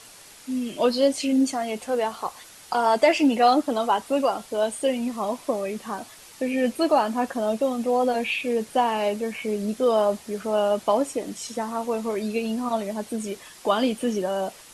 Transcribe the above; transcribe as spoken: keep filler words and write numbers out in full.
嗯，我觉得其实你想的也特别好，呃，但是你刚刚可能把资管和私人银行混为一谈，就是资管它可能更多的是在就是一个比如说保险旗下，它会或者一个银行里面它自己管理自己的